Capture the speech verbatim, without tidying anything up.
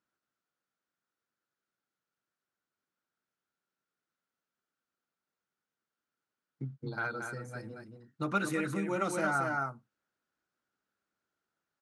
Claro, se imagina. No, pero si eres muy bueno, o sea,